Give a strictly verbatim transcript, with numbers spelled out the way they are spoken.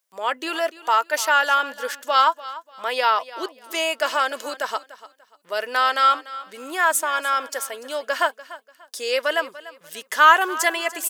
माड्युलर्-पाकशालां दृष्ट्वा मया उद्वेगः अनुभूतः। वर्णानां, विन्यासानां च संयोगः केवलं विकारं जनयति स्म।